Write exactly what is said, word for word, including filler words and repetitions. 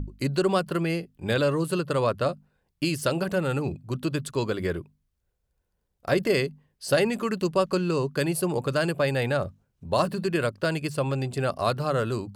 ఇద్దరు మాత్రమే నెల రోజుల తర్వాత ఈ సంఘటనను గుర్తు తెచ్చుకోగలిగారు, అయితే సైనికుడి తుపాకుల్లో కనీసం ఒకదాని పైనైనా బాధితుడి రక్తానికి సంబంధించిన ఆధారాలు.